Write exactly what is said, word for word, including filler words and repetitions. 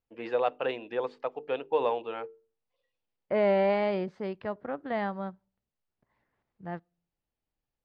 Em vez dela aprender, ela só tá copiando e colando, né? É, esse aí que é o problema, né?